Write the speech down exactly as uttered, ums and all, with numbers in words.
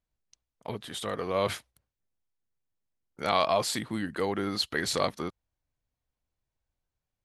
I'll let you start it off. I'll, I'll see who your GOAT is based off the